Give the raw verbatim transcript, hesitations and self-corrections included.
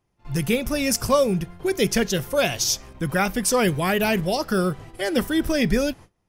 The gameplay is cloned with a touch of fresh, the graphics are a wide-eyed walker, and the free playability